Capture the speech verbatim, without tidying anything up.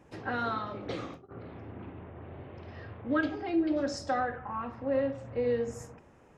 Um, one thing we want to start off with is